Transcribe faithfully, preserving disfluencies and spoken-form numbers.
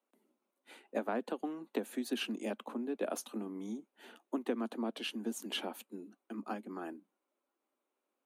Erweiterung der physischen Erdkunde, der Astronomie und der mathematischen Wissenschaften im Allgemeinen.